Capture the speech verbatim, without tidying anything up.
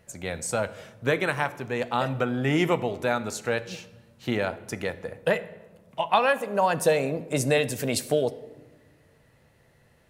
again. So they're going to have to be unbelievable down the stretch here to get there. Hey, I don't think nineteen is needed to finish fourth.